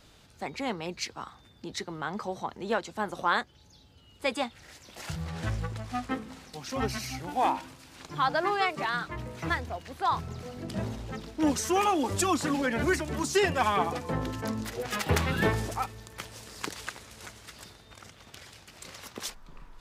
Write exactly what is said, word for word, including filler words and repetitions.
反正也没指望你这个满口谎言的要酒贩子还。再见。我说的是实话。好的，陆院长，慢走不送。我说了，我就是陆院长，你为什么不信呢？啊 啊